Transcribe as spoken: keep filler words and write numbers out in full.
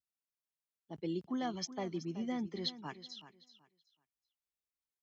La pel·lícula va estar dividida en tres parts.